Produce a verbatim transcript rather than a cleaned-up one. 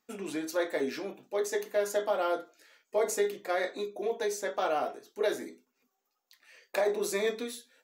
duzentos vai cair junto, pode ser que caia separado, pode ser que caia em contas separadas. Por exemplo, cai duzentos